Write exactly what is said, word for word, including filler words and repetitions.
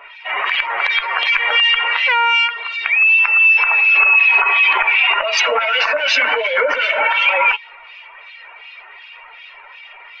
That's quite an expression for you, isn't it?